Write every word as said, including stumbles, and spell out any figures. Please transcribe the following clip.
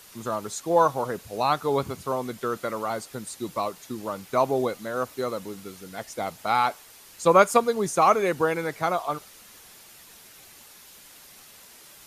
comes around to score. Jorge Polanco with a throw in the dirt that Arraez couldn't scoop out. Two-run double with Merrifield. I believe this is the next at bat. So that's something we saw today, Brandon, that kind of un-